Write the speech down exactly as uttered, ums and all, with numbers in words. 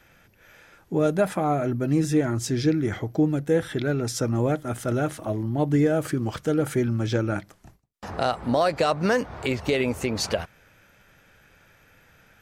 ودفع البنيزي عن سجل حكومته خلال السنوات الثلاث الماضية في مختلف المجالات. Uh, my government is getting things done.